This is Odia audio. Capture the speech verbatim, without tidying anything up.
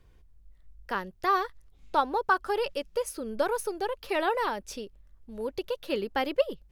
କାନ୍ତା, ତମ ପାଖରେ ଏତେ ସୁନ୍ଦର ସୁନ୍ଦର ଖେଳଣା ଅଛି । ମୁଁ ଟିକେ ଖେଳିପାରିବି?